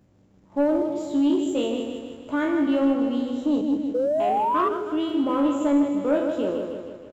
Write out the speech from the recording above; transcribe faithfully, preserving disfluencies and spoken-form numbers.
Hon Sui Sen, Tan Leong Wee Hin, and Humphrey Morrison Burkill.